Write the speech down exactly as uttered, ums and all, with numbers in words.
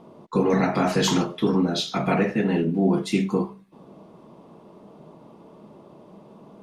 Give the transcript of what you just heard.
Como rapaces nocturnas aparecen el búho chico